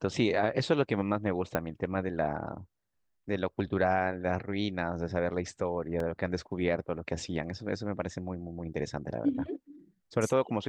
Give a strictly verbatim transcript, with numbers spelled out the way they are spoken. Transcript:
Entonces, sí, a- eso es lo que más me gusta a mí, el tema de la, de lo cultural, las ruinas, de saber la historia, de lo que han descubierto, lo que hacían. Eso, eso me parece muy, muy, muy interesante, la verdad. Ujú. Sobre todo como